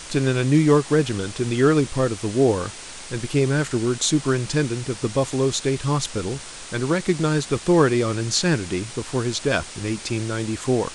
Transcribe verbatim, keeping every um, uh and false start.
in a New York regiment in the early part of the war, and became afterward superintendent of the Buffalo State Hospital and a recognized authority on insanity before his death in eighteen ninety-four.